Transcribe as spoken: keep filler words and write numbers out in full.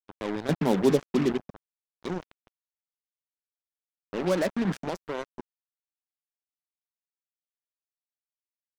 مكونات موجوده في كل بيت. هو الاكل مش مصر